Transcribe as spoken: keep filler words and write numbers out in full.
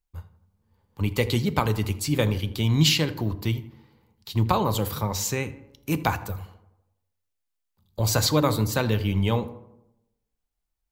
On est accueillis par le détective américain Michel Côté, qui nous parle dans un français épatant. On s'assoit dans une salle de réunion